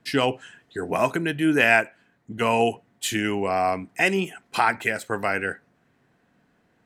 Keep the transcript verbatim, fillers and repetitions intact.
show, you're welcome to do that. Go to um, any podcast provider